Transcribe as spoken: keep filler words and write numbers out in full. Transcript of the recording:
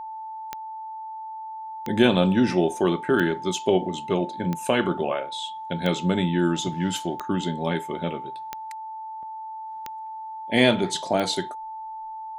Again, unusual for the period, this boat was built in fiberglass and has many years of useful cruising life ahead of it. And its classic